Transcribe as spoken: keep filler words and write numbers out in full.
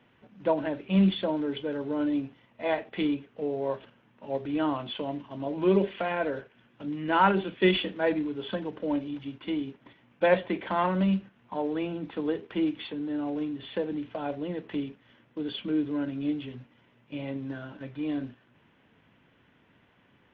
don't have any cylinders that are running at peak or or beyond. So I'm, I'm a little fatter. I'm not as efficient maybe with a single point E G T. Best economy, I'll lean to lit peaks, and then I'll lean to seventy-five lean a peak with a smooth running engine. And uh, again,